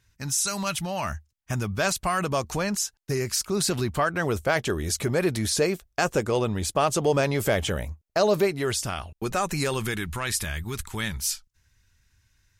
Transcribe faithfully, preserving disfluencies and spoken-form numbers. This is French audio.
and so much more. And the best part about Quince, they exclusively partner with factories committed to safe, ethical, and responsible manufacturing. Elevate your style without the elevated price tag with Quince.